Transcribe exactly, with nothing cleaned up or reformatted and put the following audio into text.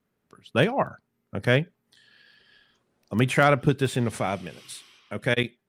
They are. Okay. Let me try to put this into five minutes. Okay.